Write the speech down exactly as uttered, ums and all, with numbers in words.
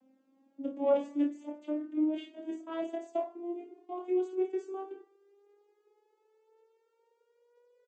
The boy slips up toward the bush, but his eyes had stopped moving while he was with his mother.